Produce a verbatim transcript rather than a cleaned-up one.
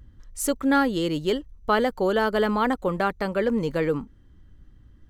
சுக்னா ஏரியில் பல கோலாகலமான கொண்டாட்டங்களும் நிகழும்.